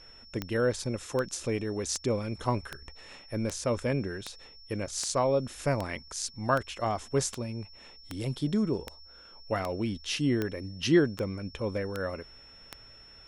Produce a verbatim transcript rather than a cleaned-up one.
The garrison of Fort Slater was still unconquered, and the South Enders, in a solid phalanx, marched off whistling Yankee Doodle, while we cheered and jeered them until they were out of